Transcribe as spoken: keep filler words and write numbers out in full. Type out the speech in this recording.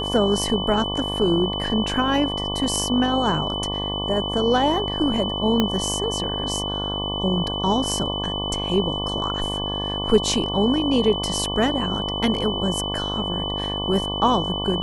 those who brought the food contrived to smell out that the lad who had owned the scissors owned also a tablecloth, which he only needed to spread out, and it was covered with all the good